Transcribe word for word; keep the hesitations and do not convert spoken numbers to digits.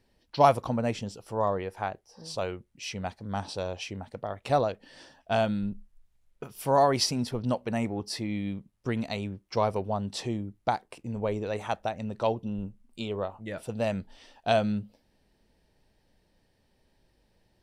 driver combinations that Ferrari have had. Mm. So Schumacher Massa, Schumacher Barrichello. Um, Ferrari seem to have not been able to bring a driver one two back in the way that they had that in the golden era yeah. for them. Um,